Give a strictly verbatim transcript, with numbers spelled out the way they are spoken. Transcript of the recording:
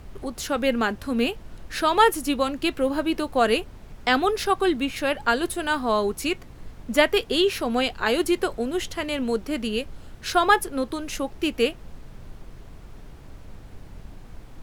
উৎসবের মাধ্যমে সমাজ জীবনকে প্রভাবিত করে এমন সকল বিষয়ের আলোচনা হওয়া উচিত, যাতে এই সময়ে আয়োজিত অনুষ্ঠানের মধ্যে দিয়ে সমাজ নতুন শক্তিতে